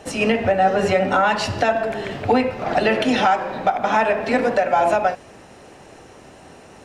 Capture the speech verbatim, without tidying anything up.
Seen it when I was young. आज तक वो एक लड़की हाथ बाहर रखती है और वो दरवाजा बंद